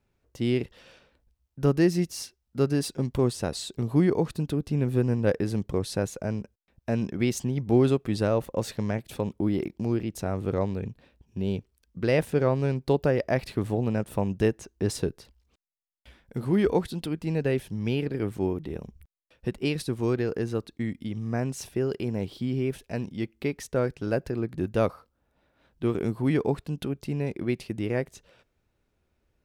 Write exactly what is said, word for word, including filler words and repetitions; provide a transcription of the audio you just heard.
Dat is iets, dat is een proces. Een goede ochtendroutine vinden, dat is een proces. En, en wees niet boos op jezelf als je merkt van, oei, ik moet er iets aan veranderen. Nee, blijf veranderen totdat je echt gevonden hebt van, dit is het. Een goede ochtendroutine, dat heeft meerdere voordelen. Het eerste voordeel is dat u immens veel energie heeft en je kickstart letterlijk de dag. Door een goede ochtendroutine weet je direct